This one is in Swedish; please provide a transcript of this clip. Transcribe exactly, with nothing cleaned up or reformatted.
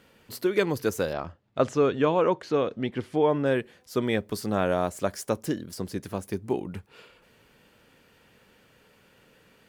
Stugan måste jag säga. Alltså jag har också mikrofoner som är på sån här slags stativ som sitter fast i ett bord.